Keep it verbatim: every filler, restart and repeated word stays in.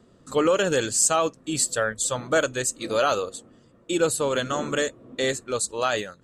Los colores del Southeastern son verdes y dorados, y los sobrenombre es los Lions.